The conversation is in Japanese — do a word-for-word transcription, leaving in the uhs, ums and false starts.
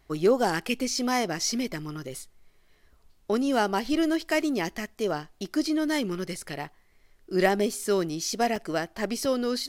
夜が明けてしまえば閉めたものです。鬼は真昼の光に当たっては育児のないものですから、恨めしそうにしばらくは旅僧の後